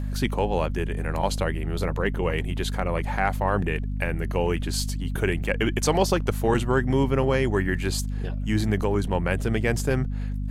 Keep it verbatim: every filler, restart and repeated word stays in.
Alexei Kovalev did it in an all-star game. He was on a breakaway, and he just kind of like half-armed it, and the goalie just, he couldn't get it. It's almost like the Forsberg move in a way, where you're just yeah. using the goalie's momentum against him.